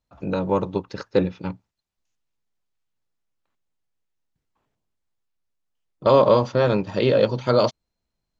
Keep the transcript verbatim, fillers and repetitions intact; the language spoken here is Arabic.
ده برضو بتختلف يعني. اه اه فعلا، دي حقيقة، ياخد حاجة